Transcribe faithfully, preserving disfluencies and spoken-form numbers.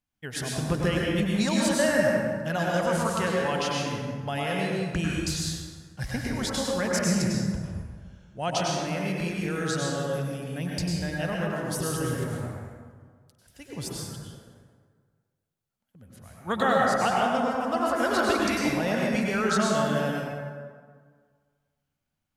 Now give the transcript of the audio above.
or something, but they it wheels it in, and I'll never forget watching Miami beat. I think they were still the Redskins. Watching Miami beat Arizona in the nineteen ninety. I don't remember if it was Thursday or Friday. I think it was Thursday. It might have been Friday. Regardless, I, I'll never, I'll never forget. That was a big deal. Miami beat Arizona.